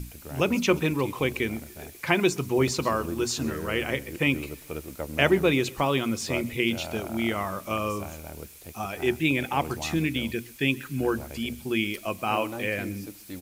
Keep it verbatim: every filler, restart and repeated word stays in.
Let me jump in real quick and kind of as the voice of our listener, right? I think everybody is probably on the same page that we are of uh, it being an opportunity to think more deeply about and